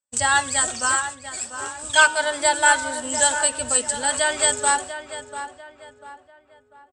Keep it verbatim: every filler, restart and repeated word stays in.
जाल जात बा का करल जाला, डर कह के बैठला जाल जात बा।